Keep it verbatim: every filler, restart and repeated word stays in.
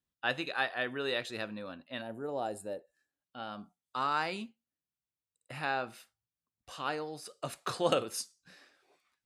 I think I, I really actually have a new one. And I realized that um, I have piles of clothes